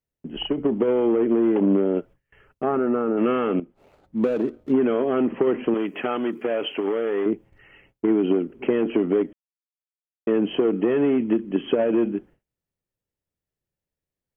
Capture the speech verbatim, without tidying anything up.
the Super Bowl lately, and uh, on and on and on. But, you know, unfortunately, Tommy passed away. He was a cancer victim. And so Denny d- decided